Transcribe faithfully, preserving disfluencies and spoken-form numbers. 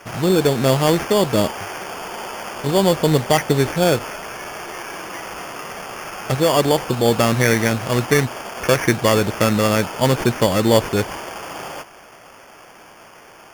I really don't know how he saw that. It was almost on the back of his head. I thought I'd lost the ball down here again. I was being pressured by the defender and I honestly thought I'd lost it.